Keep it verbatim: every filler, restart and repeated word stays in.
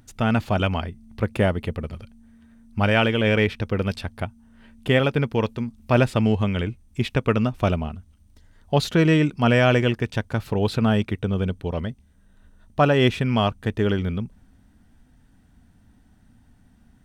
സംസ്ഥാന ഫലമായി പ്രഖ്യാപിക്കപ്പെടുന്നത്. മലയാളികൾ ഏറെ ഇഷ്ടപ്പെടുന്ന ചക്ക കേരളത്തിന് പുറത്തും പല സമൂഹങ്ങളിൽ ഇഷ്ടപ്പെടുന്ന ഫലമാണ്. ഓസ്ട്രേലിയയിൽ മലയാളികൾക്ക് ചക്ക ഫ്രോസണായി കിട്ടുന്നതിന് പുറമെ പല ഏഷ്യൻ മാർക്കറ്റുകളിൽ നിന്നും